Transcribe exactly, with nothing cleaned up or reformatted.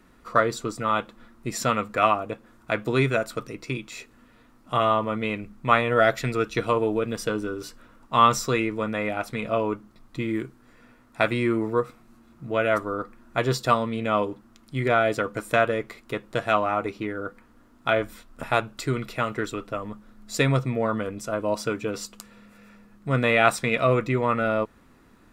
Christ was not the Son of God. I believe that's what they teach. Um, I mean, my interactions with Jehovah's Witnesses is honestly when they ask me, oh, do you, have you, whatever, I just tell them, you know, you guys are pathetic, get the hell out of here. I've had two encounters with them. Same with Mormons. I've also just, when they ask me, oh, do you want to